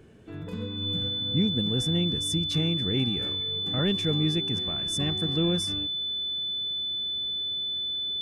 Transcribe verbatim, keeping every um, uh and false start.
You've been listening to Sea Change Radio. Our intro music is by Sanford Lewis.